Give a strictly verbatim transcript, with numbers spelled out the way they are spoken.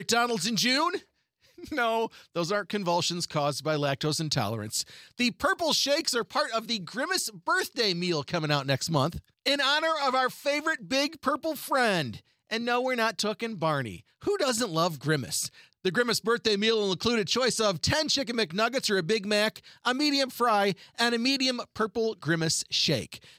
McDonald's in June? No, those aren't convulsions caused by lactose intolerance. The purple shakes are part of the Grimace birthday meal coming out next month in honor of our favorite big purple friend. And no, we're not talking Barney. Who doesn't love Grimace? The Grimace birthday meal will include a choice of ten Chicken McNuggets or a Big Mac, a medium fry, and a medium purple Grimace shake.